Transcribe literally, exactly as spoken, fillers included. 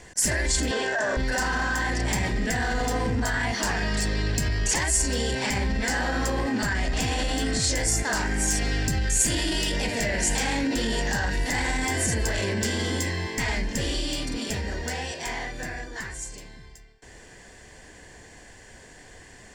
Search me, O God, and know my heart. Test me and know my anxious thoughts. See if there's any offensive way in me, and lead me in the way everlasting.